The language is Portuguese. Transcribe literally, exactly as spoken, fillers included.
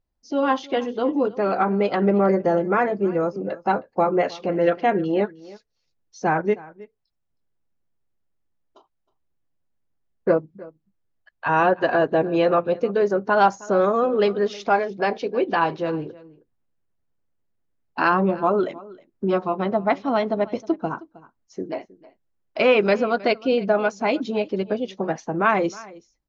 Isso eu acho que ajudou muito. Ela- a, me- a memória dela é maravilhosa, né? Tá? Qual- acho que é melhor que a minha, sabe? Pronto. A, da, a da minha noventa e dois anos, tá lação, lembra das histórias da antiguidade ali. Ah, minha avó lembra. Minha avó ainda vai falar, ainda vai perturbar, se der. Ei, mas eu vou ter que dar uma saidinha aqui, depois a gente conversa mais.